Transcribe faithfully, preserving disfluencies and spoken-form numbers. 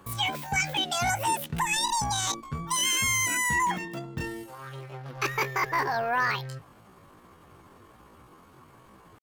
Your Fluffer Noodles is climbing it! No! Alright.